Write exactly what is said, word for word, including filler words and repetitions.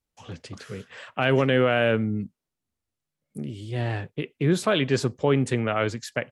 Quality tweet. I want to, um, yeah, it, it was slightly disappointing that I was expecting